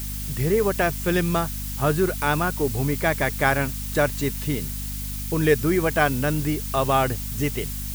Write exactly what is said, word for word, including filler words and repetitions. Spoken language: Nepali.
धेरैवटा फिल्ममा हजुरआमाको भूमिकाका कारण चर्चित थिइन्। उनले दुईवटा नन्दी अवार्ड जितिन्।